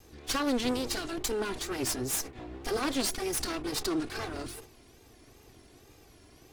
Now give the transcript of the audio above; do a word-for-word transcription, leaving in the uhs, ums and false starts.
challenging each other to match races. The lodges they established on the Curragh